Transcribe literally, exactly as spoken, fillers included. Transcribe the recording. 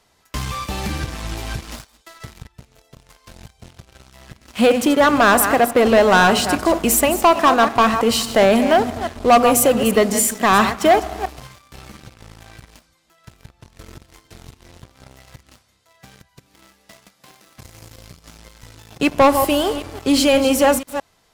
Retire a máscara pelo elástico e sem tocar na parte externa, logo em seguida descarte-a. E por fim, higienize as